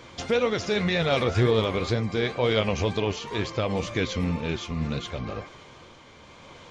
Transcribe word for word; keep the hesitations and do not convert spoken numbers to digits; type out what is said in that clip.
Espero que estén bien al recibo de la presente. Oiga, nosotros estamos, que es un, es un escándalo.